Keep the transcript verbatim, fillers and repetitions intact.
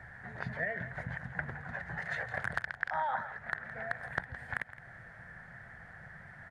Hey. Ah.